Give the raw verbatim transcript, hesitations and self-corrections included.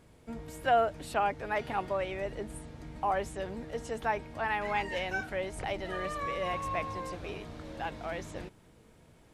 I'm still shocked and I can't believe it. It's awesome. It's just like when I went in first, I didn't expect it to be that awesome.